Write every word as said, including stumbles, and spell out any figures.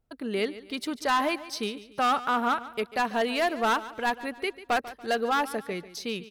लेल किछु चाहैत छी तँ अहाँ एकटा हरियर वा प्राकृतिक पथ लगबा सकैत छी।